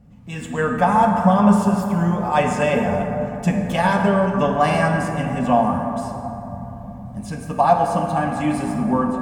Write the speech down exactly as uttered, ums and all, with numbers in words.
is where God promises through Isaiah to gather the lambs in his arms. And since the Bible sometimes uses the words